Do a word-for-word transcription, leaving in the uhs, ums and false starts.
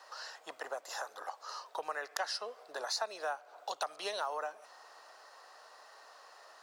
y privatizándolo, como en el caso de la sanidad o también ahora